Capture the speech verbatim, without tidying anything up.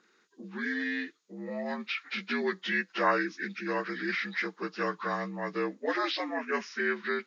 We want to do a deep dive into your relationship with your grandmother. What are some of your favorite